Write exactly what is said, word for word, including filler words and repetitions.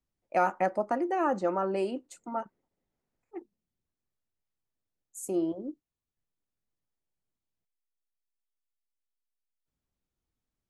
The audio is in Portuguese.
É a, é a totalidade, é uma lei, tipo uma. Sim,